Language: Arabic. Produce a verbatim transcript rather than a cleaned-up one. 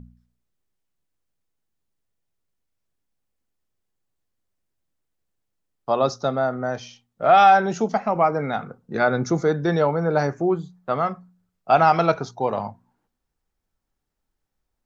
خلاص تمام ماشي، آه نشوف احنا وبعدين نعمل، يعني نشوف ايه الدنيا ومين اللي هيفوز. تمام، انا هعمل لك سكور اهو.